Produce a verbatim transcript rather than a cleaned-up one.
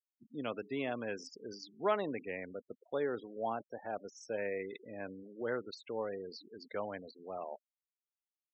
you know, the D M is, is running the game, but the players want to have a say in where the story is, is going as well.